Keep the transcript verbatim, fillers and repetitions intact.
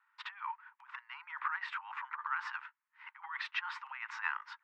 Two, with the Name Your Price tool from Progressive. It works just the way it sounds.